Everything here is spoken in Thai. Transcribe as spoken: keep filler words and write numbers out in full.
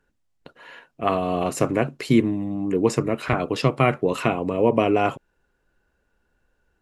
เอ่อสำนักพิมพ์หรือว่าสำนักข่าวก็ชอบพาดหัวข่าวมาว่าบารา